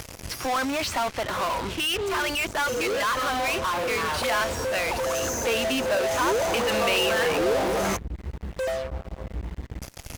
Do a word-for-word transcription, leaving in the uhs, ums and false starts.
Form yourself at home. Keep telling yourself you're not hungry, you're just thirsty. Baby Botox is amazing.